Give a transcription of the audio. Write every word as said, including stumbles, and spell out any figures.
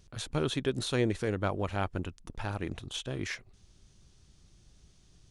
I suppose he didn't say anything about what happened at the Paddington station.